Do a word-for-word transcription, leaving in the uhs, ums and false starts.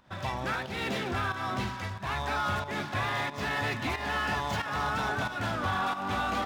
Not kidding around. Pack up your bags and get out of town. Run along.